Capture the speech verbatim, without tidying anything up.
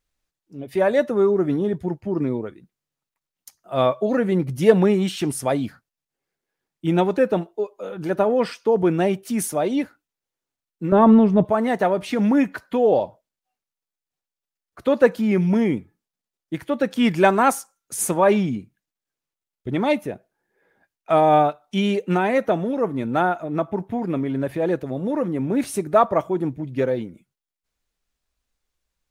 фиолетовый уровень или пурпурный уровень. Уровень, где мы ищем своих. И на вот этом, для того, чтобы найти своих, нам нужно понять, а вообще мы кто? Кто такие мы? И кто такие для нас свои? Понимаете? И на этом уровне, на, на пурпурном или на фиолетовом уровне мы всегда проходим путь героини.